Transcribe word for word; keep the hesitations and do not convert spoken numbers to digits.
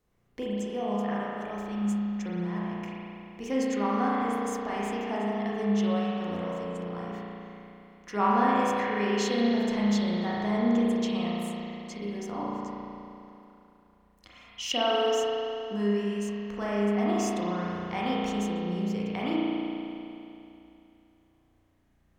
Big deals out of little things dramatic. Because drama is the spicy cousin of enjoying the little things in life. Drama is creation of tension that then gets a chance to be resolved. Shows, movies, plays, any story, any piece of music, any